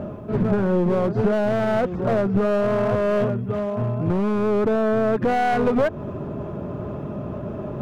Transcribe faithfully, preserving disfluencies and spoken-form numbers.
باشد ازا نور قلب